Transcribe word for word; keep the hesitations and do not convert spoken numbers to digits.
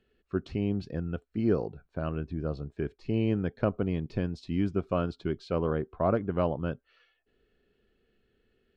for teams in the field. Founded in two thousand fifteen, the company intends to use the funds to accelerate product development